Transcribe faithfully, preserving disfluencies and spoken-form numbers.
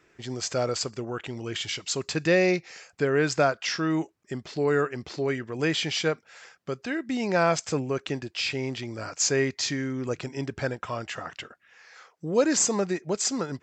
the status of the working relationship. So today, there is that true employer-employee relationship, but they're being asked to look into changing that, say to like an independent contractor. What is some of the, what's some